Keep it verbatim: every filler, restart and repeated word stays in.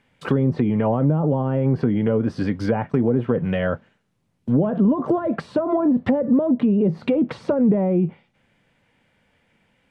screen so you know I'm not lying, so you know this is exactly what is written there. What looked like someone's pet monkey escaped Sunday